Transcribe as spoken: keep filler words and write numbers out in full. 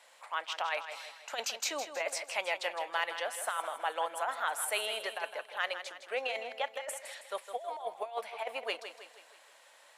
Crunch time. twenty-two bit Kenya General Manager Sam Malonza has said that they're planning to bring in, get this, the former world heavyweight